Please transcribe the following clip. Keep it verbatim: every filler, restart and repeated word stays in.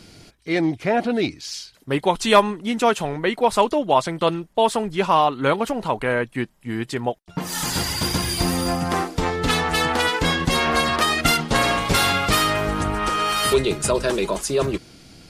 In Cantonese， 美國之音現在從美國首都華盛頓播送以下兩個鐘頭嘅粵語節目。歡迎收聽美國之音粵